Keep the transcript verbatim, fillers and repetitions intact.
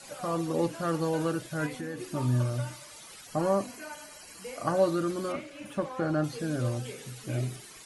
Şu anda o tarz havaları tercih etmem ya. Ama hava durumunu çok da önemsemiyorum açıkçası yani.